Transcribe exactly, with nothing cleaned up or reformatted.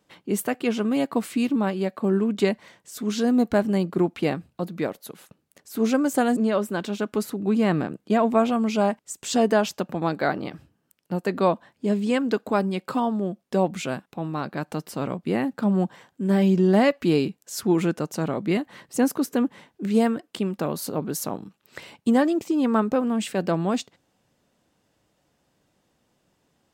jest takie, że my jako firma i jako ludzie służymy pewnej grupie odbiorców. Służymy wcale nie oznacza, że posługujemy. Ja uważam, że sprzedaż to pomaganie. Dlatego ja wiem dokładnie, komu dobrze pomaga to, co robię, komu najlepiej służy to, co robię. W związku z tym wiem, kim te osoby są. I na LinkedInie mam pełną świadomość,